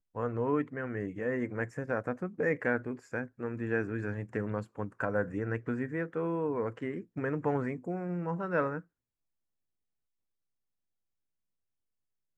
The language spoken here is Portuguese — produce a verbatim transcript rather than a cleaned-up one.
Boa noite, meu amigo. E aí, como é que você tá? Tá tudo bem, cara? Tudo certo? Em nome de Jesus, a gente tem o nosso pão de cada dia, né? Inclusive, eu tô aqui comendo um pãozinho com mortadela, né?